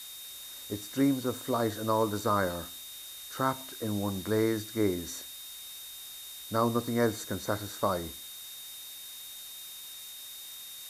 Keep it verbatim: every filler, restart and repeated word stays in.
its dreams of flight and all desire, trapped in one glazed gaze. Now nothing else can satisfy.